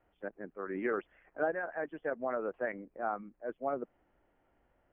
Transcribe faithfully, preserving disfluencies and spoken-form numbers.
in thirty years. And I, I just have one other thing. Um, as one of the